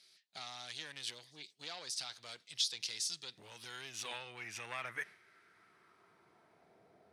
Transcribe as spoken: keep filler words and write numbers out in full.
uh, here in Israel. We we always talk about interesting cases, but Well, there is always a lot of